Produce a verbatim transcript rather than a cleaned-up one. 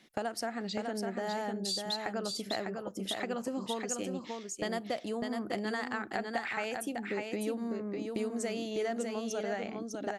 فلا بصراحة أنا شايفة إن ده مش مش حاجة لطيفة أوي، مش حاجة لطيفة خالص يعني. أنا أبدأ يوم إن أنا أبدأ حياتي بيوم بيوم زي ده بالمنظر ده يعني.